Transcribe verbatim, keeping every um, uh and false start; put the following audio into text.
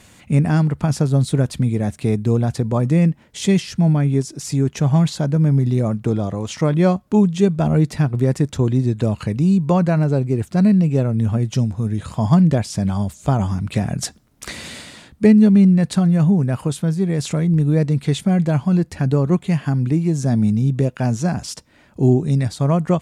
این امر پس از آن صورت می‌گیرد که دولت بایدن شش ممیز سی و چهار صدم میلیارد دلار استرالیا بودجه برای تقویت تولید داخلی با در نظر گرفتن نگرانی‌های جمهوری خواهان در سنا فراهم کرد. بنیامین نتانیاهو نخست وزیر اسرائیل میگوید این کشور در حال تدارک حمله زمینی به غزه است. او این اظهارات را